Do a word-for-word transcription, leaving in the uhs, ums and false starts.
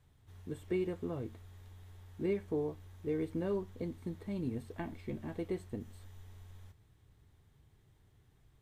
the speed of light. Therefore, there is no instantaneous action at a distance.